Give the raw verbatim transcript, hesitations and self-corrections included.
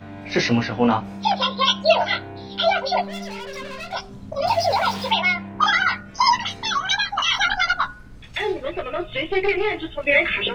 是什么时候呢？就前天一月五号。哎呀，不是，你们这不是有本事吗？啊！那你们怎么能随随便便就从别人卡上